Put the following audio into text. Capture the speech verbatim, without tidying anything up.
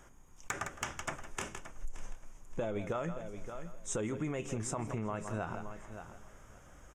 There we go. So you'll be making something like that.